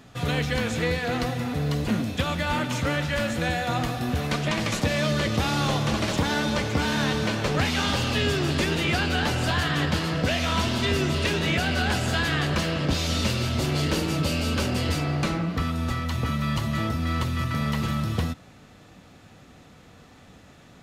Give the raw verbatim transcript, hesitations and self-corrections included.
Pleasures here, dug our treasures there. But can you still recall the time we cried? Bring on through to the other side. Bring on through to the other side.